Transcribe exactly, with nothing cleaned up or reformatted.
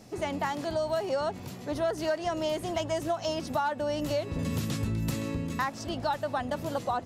Zentangle over here, which was really amazing. Like there's no age bar doing it. Actually got a wonderful opportunity